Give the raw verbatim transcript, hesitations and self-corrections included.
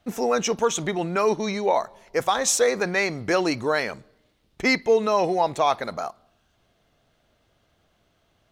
influential person. People know who you are. If I say the name Billy Graham, people know who I'm talking about.